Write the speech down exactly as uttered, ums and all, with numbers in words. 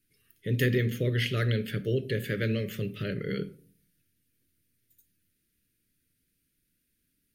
hinter dem vorgeschlagenen Verbot der Verwendung von Palmöl.